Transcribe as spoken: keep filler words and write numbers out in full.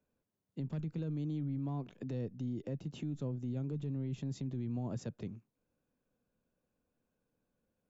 In particular, many remarked that the attitudes of the younger generation seem to be more accepting.